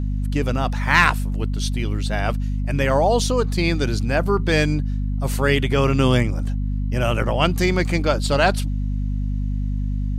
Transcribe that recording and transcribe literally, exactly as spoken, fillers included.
given up half of what the Steelers have, and they are also a team that has never been afraid to go to New England. You know, they're the one team that can go. So that's